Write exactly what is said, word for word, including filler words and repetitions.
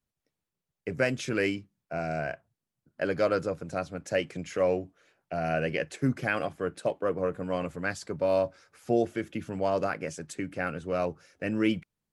eventually, uh, El Legado del Fantasma take control. Uh, they get a two count off for a top rope Hurricane Rana from Escobar. four fifty from Wild. That gets a two count as well. Then Reed